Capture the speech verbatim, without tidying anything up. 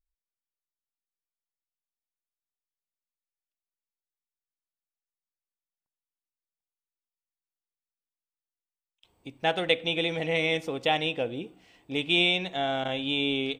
इतना तो टेक्निकली मैंने सोचा नहीं कभी, लेकिन आ, ये